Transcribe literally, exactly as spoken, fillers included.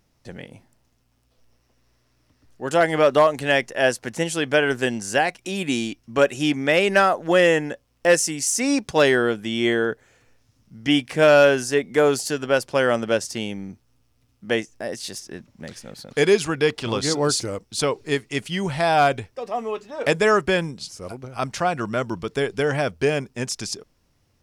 to me. We're talking about Dalton Knecht as potentially better than Zach Edey, but he may not win S E C Player of the Year because it goes to the best player on the best team. It's just, it makes no sense. It is ridiculous. Don't get worked up. So if if you had, don't tell me what to do. And there have been, I'm trying to remember, but there there have been instances.